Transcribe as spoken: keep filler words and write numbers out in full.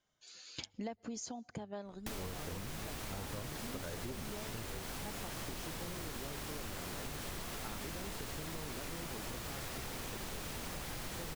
La puissante cavalerie